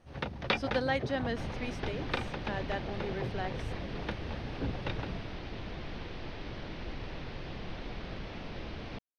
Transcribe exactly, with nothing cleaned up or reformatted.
So the light gem is three states. Uh, that only reflects